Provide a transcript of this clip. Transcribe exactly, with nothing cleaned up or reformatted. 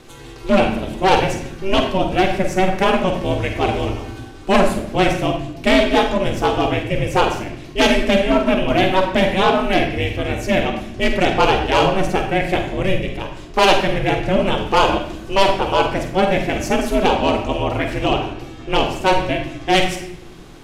durante los cuales no podrá ejercer cargos públicos alguno. Por supuesto que ella ha comenzado a victimizarse y al interior de Morena pegaron el grito en el cielo y preparan ya una estrategia jurídica para que mediante un amparo Marta Márquez pueda ejercer su labor como regidora. No obstante, ex